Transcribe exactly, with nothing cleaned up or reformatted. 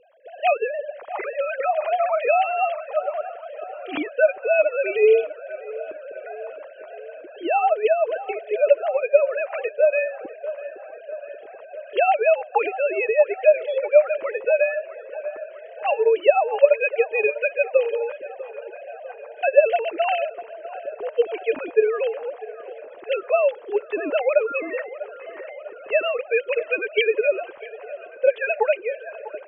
ಯಾವ್ಯಾವ ನೀತಿಗಳನ್ನು ವರ್ಗಾವಣೆ ಮಾಡಿದ್ದಾರೆ, ಯಾವ್ಯಾವ ಪೊಲೀಸ್ ಹಿರಿಯ ಅಧಿಕಾರಿಗಳು ವರ್ಗಾವಣೆ ಮಾಡಿದ್ದಾರೆ, ಅವರು ಯಾವ ವರ್ಗಕ್ಕೆ ಸೇರಿರ್ತಕ್ಕಂಥವ್ರು, ಅದೆಲ್ಲವನ್ನ ಉಪಮುಖ್ಯಮಂತ್ರಿಗಳು ಸ್ವಲ್ಪ ಹುಚ್ಚಿನಿಂದ ಹೊರಗೆ ಏನಾದ್ರು ಪೇಪರ್ ಕೇಳಿದ್ರಲ್ಲ ರಕ್ಷಣೆ ಕೊಡಕ್ಕೆ